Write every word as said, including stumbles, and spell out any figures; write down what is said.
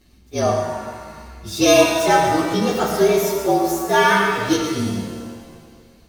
Jo. Že třeba v Burkině Faso je spousta dětí,